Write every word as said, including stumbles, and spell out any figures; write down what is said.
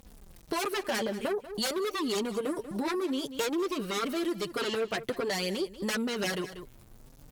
పూర్వకాలంలో ఎనిమిది ఏనుగులు భూమిని ఎనిమిది వేర్వేరు దిక్కులలో పట్టుకున్నాయని నమ్మేవారు.